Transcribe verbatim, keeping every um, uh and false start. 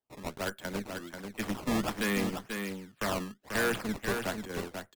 bartending, bartending, if you see the thing from Harrison's perspective,